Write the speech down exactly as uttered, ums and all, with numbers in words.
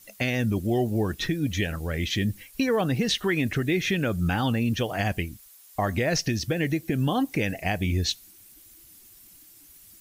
and the World War Two generation here on the history and tradition of Mount Angel Abbey. Our guest is Benedictine monk and Abbey historian